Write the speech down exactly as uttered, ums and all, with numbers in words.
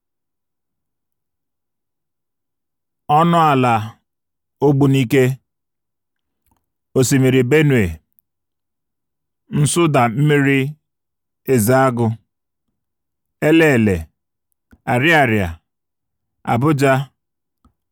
Ọnụ ala Ogbunike, Osimiri Benue, Nsụda mmiri Ezeagụ, Elele, Ariaria, Abuja,